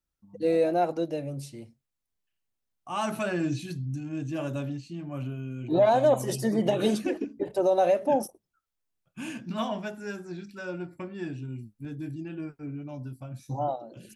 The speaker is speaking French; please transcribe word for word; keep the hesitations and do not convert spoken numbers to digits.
Leonardo da Vinci. Ah, il fallait juste de me dire Da Vinci, moi je, je Ouais, non, si je te dis Da Vinci, m'attends. je te donne la réponse. Non, en fait, c'est c'est juste le, le premier. Je, je vais deviner le, le nom de famille. Ah,